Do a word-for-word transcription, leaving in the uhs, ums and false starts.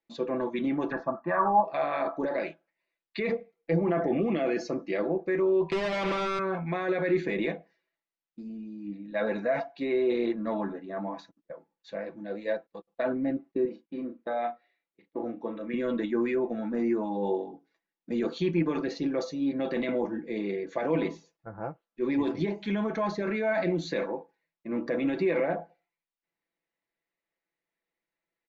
Nosotros nos vinimos de Santiago a Curacaví, que es, es una comuna de Santiago, pero queda más, más a la periferia. Y la verdad es que no volveríamos a Santiago. O sea, es una vida totalmente distinta. Esto es un condominio donde yo vivo como medio, medio hippie, por decirlo así. No tenemos eh, faroles. Ajá. Yo vivo diez kilómetros hacia arriba en un cerro, en un camino de tierra.